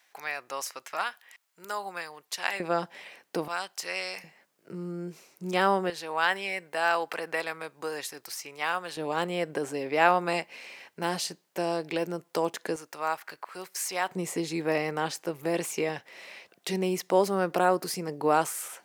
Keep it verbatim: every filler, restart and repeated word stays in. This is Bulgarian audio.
ме ядосва това. Много ме отчаива това, че м- нямаме желание да определяме бъдещето си. Нямаме желание да заявяваме нашата гледна точка за това в какъв свят ни се живее, нашата версия, че не използваме правото си на глас,